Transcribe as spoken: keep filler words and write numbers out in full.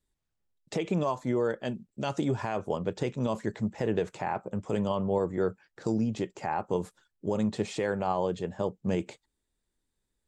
taking off your, and not that you have one, but taking off your competitive cap and putting on more of your collegiate cap of wanting to share knowledge and help make